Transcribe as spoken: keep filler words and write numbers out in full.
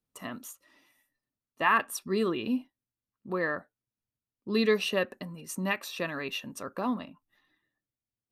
temps. That's really where leadership in these next generations are going.